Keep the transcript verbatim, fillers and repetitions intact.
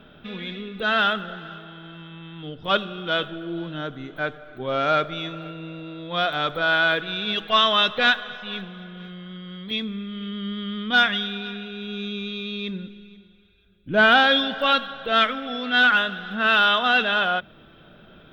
ولدان مخلدون بأكواب وأباريق وكأس من معين لا يصدعون عنها ولا